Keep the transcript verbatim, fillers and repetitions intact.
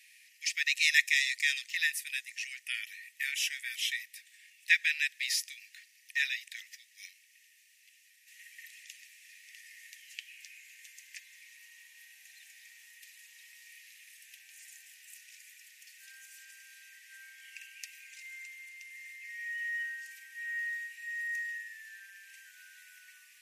Most pedig énekeljük el a kilencvenedik Zsoltár első versét. Te benned bíztunk elejétől fogva.